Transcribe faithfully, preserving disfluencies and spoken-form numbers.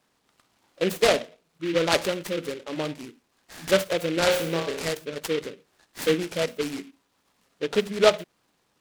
Instead, we were like young children among you, just as a nursing mother cares for her children, so we cared for you. Because we loved you,